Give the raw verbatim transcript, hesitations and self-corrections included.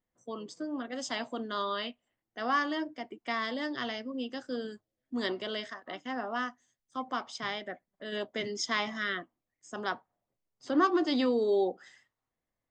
คน ซึ่งมันก็จะใช้คนน้อย แต่ว่าเรื่องกติกา เรื่องอะไรพวกนี้ ก็คือเหมือนกันเลยค่ะ แต่แค่แบบว่าเขาปรับใช้แบบ เออ เป็นชายหาดสำหรับ ส่วนมากมันจะอยู่